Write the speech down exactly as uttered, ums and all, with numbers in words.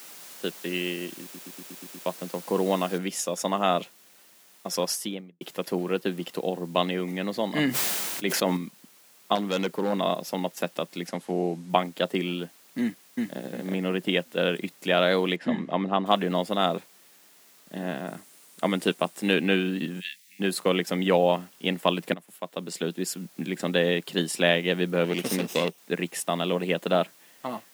typ i vattnet av corona, hur vissa såna här alltså semidiktatorer, typ Viktor Orbán i Ungern och sådana, mm. liksom använder corona som ett sätt att liksom få banka till mm. Mm. Eh, minoriteter ytterligare och liksom, mm. ja men han hade ju någon sån här eh, ja men typ att nu, nu, nu ska liksom jag enfaldigt kunna få fatta beslut, vi, liksom det är krisläge, vi behöver liksom inte ha riksdagen eller vad det heter där. Ah.